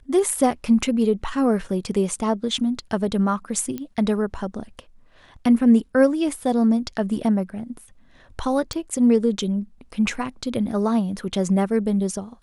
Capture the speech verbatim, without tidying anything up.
This sect contributed powerfully to the establishment of a democracy and a republic, and from the earliest settlement of the emigrants, politics and religion contracted an alliance which has never been dissolved.